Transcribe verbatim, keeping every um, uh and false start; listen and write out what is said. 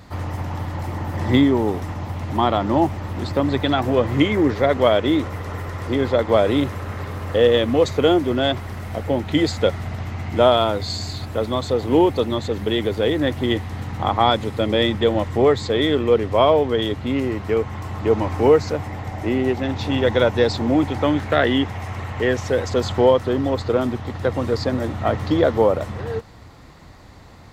Rio Maranon. Estamos aqui na rua Rio Jaguari, Rio Jaguari, é, mostrando, né, a conquista das, das nossas lutas, nossas brigas aí, né, que a rádio também deu uma força aí, o Lorival veio aqui, deu, deu uma força, e a gente agradece muito. Então está aí essa, essas fotos aí mostrando o que está acontecendo aqui agora.